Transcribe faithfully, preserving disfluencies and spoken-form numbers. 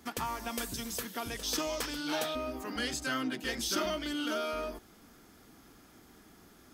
My heart and my drinks we collect. Show me love. From H-Town to Kingston. Show me love.